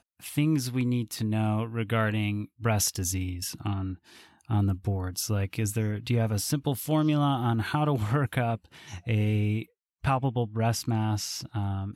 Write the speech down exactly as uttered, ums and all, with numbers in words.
things we need to know regarding breast disease on on the boards? Like, is there, do you have a simple formula on how to work up a palpable breast mass um,